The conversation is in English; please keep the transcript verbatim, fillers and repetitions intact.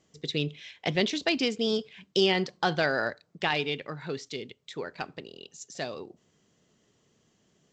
between Adventures by Disney and other guided or hosted tour companies. So